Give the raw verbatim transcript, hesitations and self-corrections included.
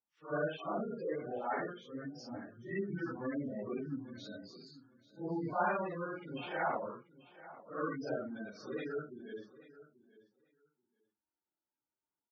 fresh, unmistakable Irish spring sun, ginger brain and living senses. When we finally emerged from the shower, thirty-seven minutes later,